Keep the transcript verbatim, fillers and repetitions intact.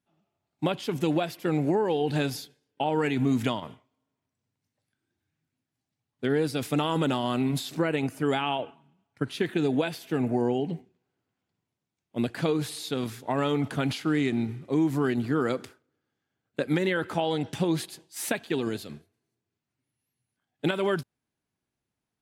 much of the Western world has already moved on. There is a phenomenon spreading throughout, particularly the Western world, on the coasts of our own country and over in Europe, that many are calling post-secularism. In other words,